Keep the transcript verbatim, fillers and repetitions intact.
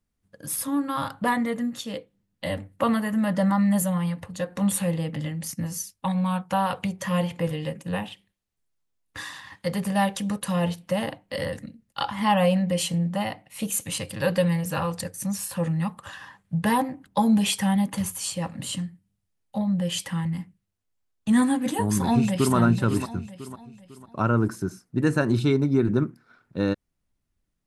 Sonra ben dedim ki e, bana dedim ödemem ne zaman yapılacak bunu söyleyebilir misiniz? Onlar da bir tarih belirlediler. E, dediler ki bu tarihte e, her ayın beşinde fix bir şekilde ödemenizi alacaksınız, sorun yok. Ben on beş tane test işi yapmışım. on beş tane. İnanabiliyor musun? on beş. Hiç on beş durmadan tane. çalıştın. Aralıksız. Bir de sen işe yeni girdim.